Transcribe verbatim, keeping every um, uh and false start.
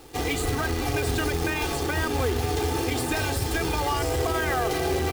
He's threatening Mister McMahon's family. He set a symbol on fire.